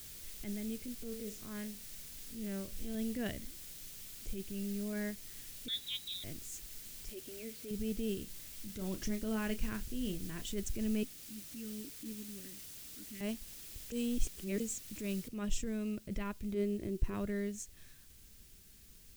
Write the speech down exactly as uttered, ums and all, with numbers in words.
And then you can focus on, you know, feeling good, taking your supplements, taking your C B D. Don't drink a lot of caffeine. That shit's gonna make you feel even worse, okay? Please drink mushroom adaptogen and powders.